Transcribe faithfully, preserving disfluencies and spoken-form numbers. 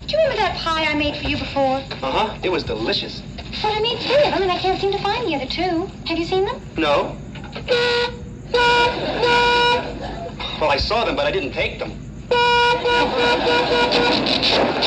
Do you remember that pie I made for you before? Uh-huh. It was delicious. But I made three of them, and I can't seem to find the other two. Have you seen them? No. Well, I saw them, but I didn't take them.